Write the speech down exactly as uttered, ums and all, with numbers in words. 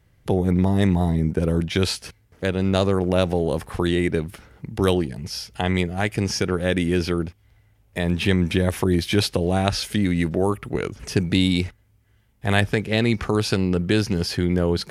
people in my mind that are just at another level of creative brilliance. I mean, I consider Eddie Izzard and Jim Jeffries, just the last few you've worked with, to be, and I think any person in the business who knows